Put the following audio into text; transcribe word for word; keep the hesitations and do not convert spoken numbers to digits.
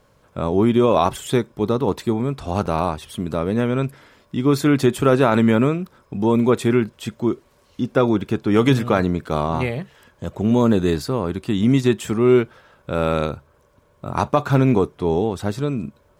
오히려 압수수색보다도 어떻게 보면 더하다 싶습니다. 왜냐하면은 이것을 제출하지 않으면은 무언가 죄를 짓고 있다고 이렇게 또 여겨질 음. 거 아닙니까? 예. 공무원에 대해서 이렇게 임의 제출을 어, 압박하는 것도 사실은